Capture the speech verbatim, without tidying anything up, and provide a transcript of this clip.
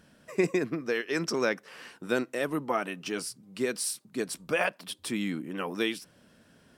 in their intellect, then everybody just gets gets bad to you. You know, they